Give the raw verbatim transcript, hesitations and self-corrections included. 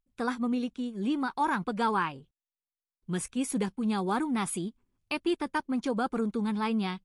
telah memiliki lima orang pegawai. Meski sudah punya warung nasi, Epi tetap mencoba peruntungan lainnya